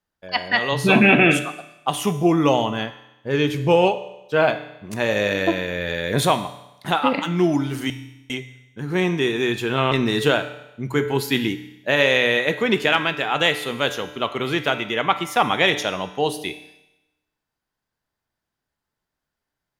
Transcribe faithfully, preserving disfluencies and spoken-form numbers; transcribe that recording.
Ehm, non lo so, a Subullone e dici: "Boh", ceh, ehm, insomma, a Sì. a Nulvi e quindi dici no quindi cioè, in quei posti lì. Ehm, e quindi chiaramente adesso invece ho più la curiosità di dire: "Ma chissà, magari c'erano posti"